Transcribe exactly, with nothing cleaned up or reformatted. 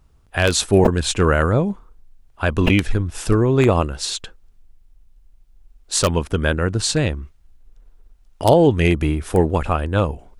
As for Mister Arrow, I believe him thoroughly honest. Some of the men are the same. All may be, for what I know.